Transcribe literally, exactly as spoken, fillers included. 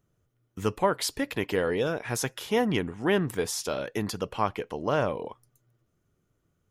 The park's picnic area has a canyon rim vista into the pocket below.